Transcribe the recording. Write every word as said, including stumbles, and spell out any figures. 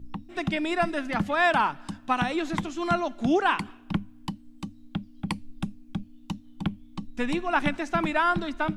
que miran desde afuera, para ellos esto es una locura. Te digo, la gente está mirando y están